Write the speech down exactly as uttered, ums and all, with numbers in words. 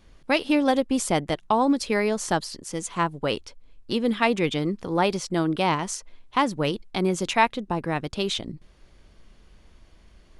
Right here, let it be said that all material substances have weight. Even hydrogen, the lightest known gas, has weight and is attracted by gravitation.